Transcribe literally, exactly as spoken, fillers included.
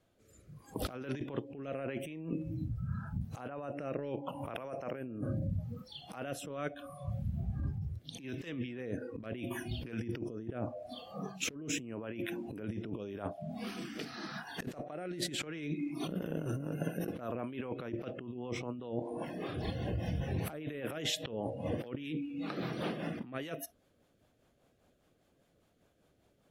Alderdi Popularrarekin arabatarrok, arabatarren arazoak irten bide barik geldituko dira, soluzio barik geldituko dira. Eta paralizis hori, eta Ramirok aipatu du oso ondo, aire gaizto hori maiatz